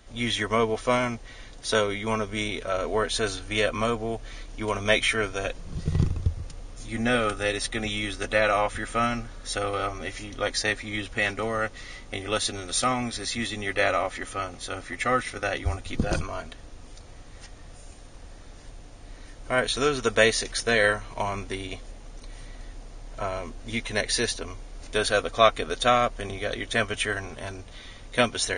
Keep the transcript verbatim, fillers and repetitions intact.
use your mobile phone. So you want to be uh, where it says Viet Mobile, you want to make sure that you know that it's going to use the data off your phone. So um, if you, like say if you use Pandora and you're listening to songs, it's using your data off your phone. So if you're charged for that, you want to keep that in mind. Alright, so those are the basics there on the um, Uconnect system. It does have the clock at the top, and you got your temperature and, and compass there.